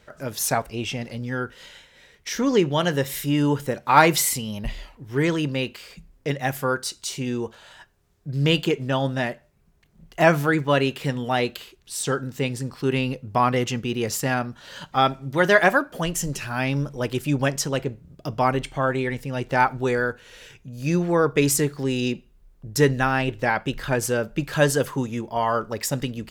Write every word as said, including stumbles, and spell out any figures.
of South Asian, and you're truly one of the few that I've seen really make an effort to make it known that everybody can like certain things, including bondage and B D S M. Um, were there ever points in time, like if you went to like a, a bondage party or anything like that, where you were basically denied that because of because of who you are, like something you